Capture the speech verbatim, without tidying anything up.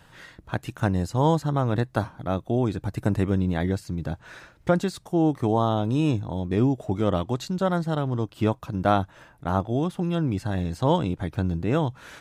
바티칸에서 사망을 했다라고 이제 바티칸 대변인이 알렸습니다. 프란치스코 교황이 어, 매우 고결하고 친절한 사람으로 기억한다라고 송년 미사에서 이, 밝혔는데요.